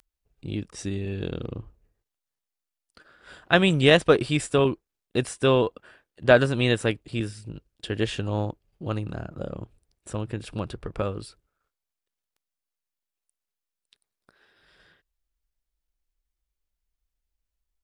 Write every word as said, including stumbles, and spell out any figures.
You too. I mean, yes, but he's still. It's still. That doesn't mean it's like he's traditional wanting that though. Someone can just want to propose.